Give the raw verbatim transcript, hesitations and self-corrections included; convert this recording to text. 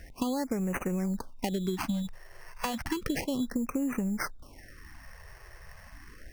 However, Mister Link, added Lucian, I have come to certain conclusions.